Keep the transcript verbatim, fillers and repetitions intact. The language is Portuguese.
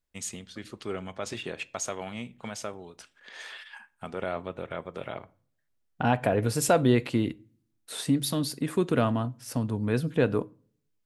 Tem Simpsons e Futurama pra assistir. Acho que passava um e começava o outro. Adorava, adorava, adorava. Ah, cara, e você sabia que Simpsons e Futurama são do mesmo criador?